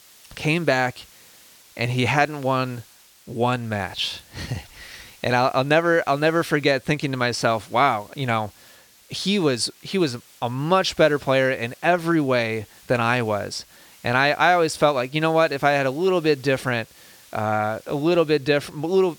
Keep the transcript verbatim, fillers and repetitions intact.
came back, and he hadn't won one match. And I'll, I'll never, I'll never forget thinking to myself, wow, you know, he was, he was a much better player in every way than I was. And I, I always felt like, you know what, if I had a little bit different, uh, a little bit different, a little,